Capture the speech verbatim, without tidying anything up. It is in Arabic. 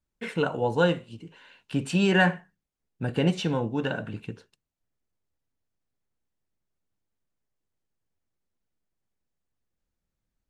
يخلق وظائف جديد- كتيرة ما كانتش موجودة قبل كده.